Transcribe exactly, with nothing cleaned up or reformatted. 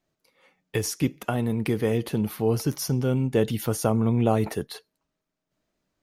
Es gibt einen gewählten Vorsitzenden, der die Versammlung leitet.